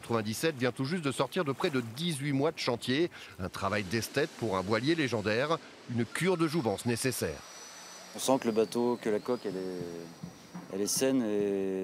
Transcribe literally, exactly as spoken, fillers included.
quatre-vingt-dix-sept vient tout juste de sortir de près de dix-huit mois de chantier. Un travail d'esthète pour un voilier légendaire, une cure de jouvence nécessaire. On sent que le bateau, que la coque, elle est, elle est saine et